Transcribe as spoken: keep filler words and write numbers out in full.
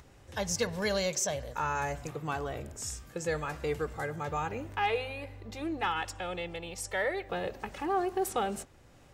I just get really excited. I think of my legs, because they're my favorite part of my body. I do not own a mini skirt, but I kind of like this one.